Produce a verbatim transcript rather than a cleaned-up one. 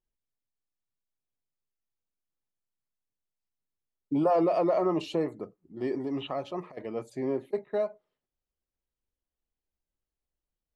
لا لا لا، انا مش شايف ده، ليه- ليه؟ مش عشان حاجه، بس هي الفكره.